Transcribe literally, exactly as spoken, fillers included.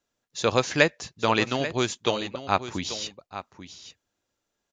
se reflète dans les nombreuses tombes à puits.